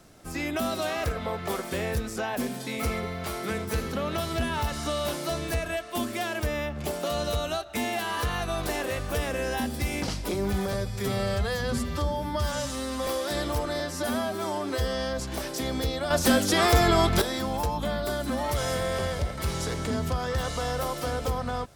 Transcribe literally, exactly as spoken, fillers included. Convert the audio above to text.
Si no duermo por pensar en ti, no encuentro unos brazos donde refugiarme. Todo lo que hago me recuerda a ti. Y me tienes tomando de lunes a lunes. Si miro hacia el cielo te dibuja la nube. Sé que fallé pero perdona.